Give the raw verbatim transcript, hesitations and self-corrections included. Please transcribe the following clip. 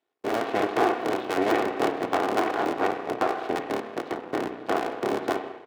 由学校和学院各指导内安排辅导学生辅讲日语教辅助。